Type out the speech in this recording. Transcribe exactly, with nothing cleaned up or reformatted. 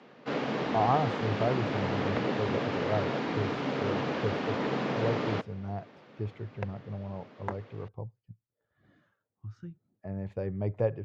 Oh, honestly, if I was him, I'd be further to the right 'cause the 'cause the electors in that district are not gonna wanna elect a Republican. We'll see. And if they make that